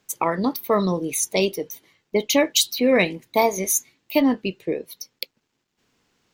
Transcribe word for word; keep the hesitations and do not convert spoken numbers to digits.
are not formally stated, the Church-Turing thesis cannot be proved.